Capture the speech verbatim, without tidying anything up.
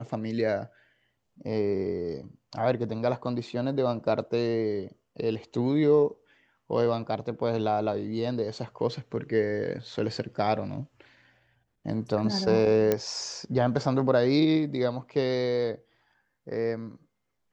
una familia, eh, a ver, que tenga las condiciones de bancarte el estudio o de bancarte pues la, la vivienda y esas cosas porque suele ser caro, ¿no? Claro. Entonces, ya empezando por ahí, digamos que em,